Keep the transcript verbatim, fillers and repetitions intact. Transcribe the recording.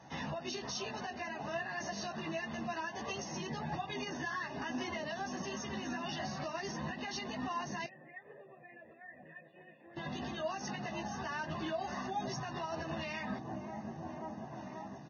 O objetivo da caravana nessa sua primeira temporada tem sido mobilizar as lideranças, sensibilizar os gestores para que a gente possa, a exemplo do governador que criou a Secretaria de Estado, criou o Fundo Estadual da Mulher.